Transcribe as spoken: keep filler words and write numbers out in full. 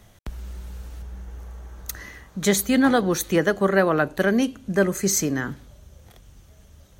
Gestiona la bústia de correu electrònic de l'oficina.